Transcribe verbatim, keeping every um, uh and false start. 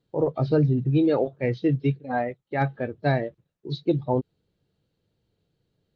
और असल जिंदगी में वो कैसे दिख रहा है, क्या करता है, उसके भावना।